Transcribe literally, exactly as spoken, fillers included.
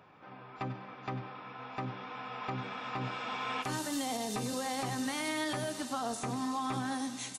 I've been everywhere, man, looking for someone